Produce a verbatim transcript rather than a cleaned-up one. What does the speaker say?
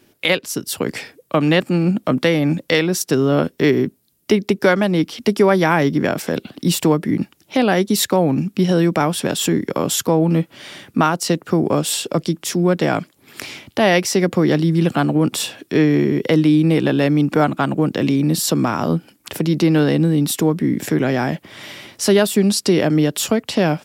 altid tryg. Om natten, om dagen, alle steder. Øh, det, det gør man ikke. Det gjorde jeg ikke i hvert fald i storbyen. Heller ikke i skoven. Vi havde jo Bagsværd Sø og skovene meget tæt på os og gik ture der. Der er jeg ikke sikker på, at jeg lige ville rende rundt øh, alene, eller lade mine børn rende rundt alene så meget. Fordi det er noget andet i en storby, føler jeg. Så jeg synes, det er mere trygt her,